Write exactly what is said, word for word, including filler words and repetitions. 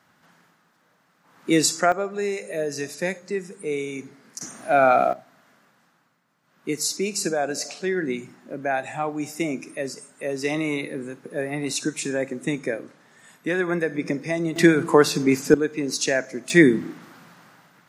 is probably as effective a, uh, it speaks about as clearly about how we think as as any of the uh, any scripture that I can think of. The other one that would be companion to, of course, would be Philippians chapter two.